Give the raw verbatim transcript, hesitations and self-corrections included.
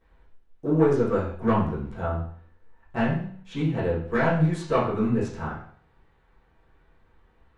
always of a grumbling tone, and she had a brand new stock of them this time.